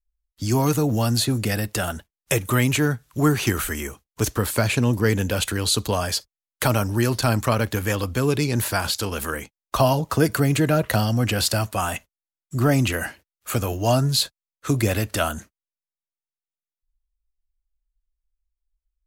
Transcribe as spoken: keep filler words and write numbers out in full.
You're the ones who get it done. At Grainger, we're here for you with professional-grade industrial supplies. Count on real-time product availability and fast delivery. Call, click Grainger dot com, or just stop by. Grainger, for the ones who get it done.